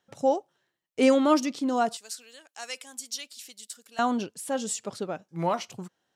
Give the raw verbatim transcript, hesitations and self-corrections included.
pro et on mange du quinoa, tu vois ce que je veux dire ? Avec un D J qui fait du truc lounge, ça je supporte pas. Moi je trouve